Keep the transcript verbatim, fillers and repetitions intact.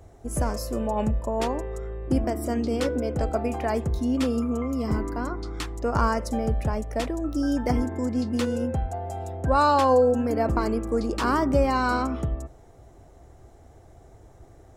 सासू मॉम को भी पसंद है। मैं तो कभी ट्राई की नहीं हूँ यहाँ का, तो आज मैं ट्राई करूँगी दही पूरी भी। वाओ, मेरा पानी पूरी आ गया।